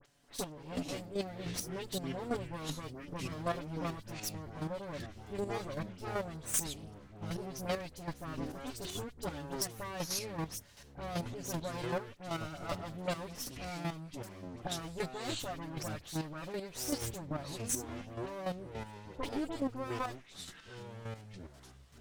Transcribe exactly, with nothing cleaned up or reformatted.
So, and, and, you know, you just mentioned a moment ago about whether a lot of you relatives were illiterate. Your mother, Carolyn C., uh, who was married to your father for just a short time, just five years, um, is a writer uh, of note. Um, uh, your grandfather was actually a writer. Your sister writes. Um, but you didn't grow up